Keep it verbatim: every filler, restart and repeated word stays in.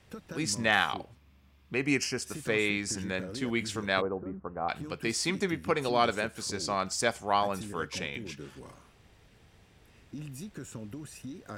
At least now. Maybe it's just the phase, and then two weeks from now it'll be forgotten. But they seem to be putting a lot of emphasis on Seth Rollins for a change.